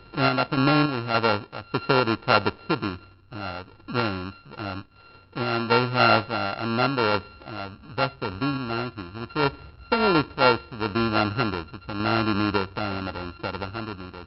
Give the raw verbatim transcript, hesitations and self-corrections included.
And up in Maine, we have a, a facility called the Tibby uh, Range, um, and they have uh, a number of uh, Vesta V nineties, which are fairly close to the V one hundreds. It's a ninety meter diameter instead of one hundred meters.